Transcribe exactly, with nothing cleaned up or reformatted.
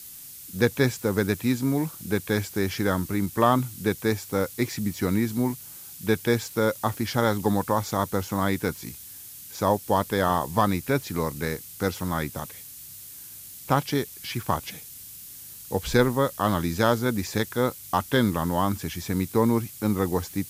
Detestă vedetismul, detestă ieșirea în prim plan, detestă exhibiționismul, detestă afișarea zgomotoasă a personalității sau poate a vanităților de personalitate. Tace și face. Observă, analizează, disecă, atent la nuanțe și semitonuri, îndrăgostit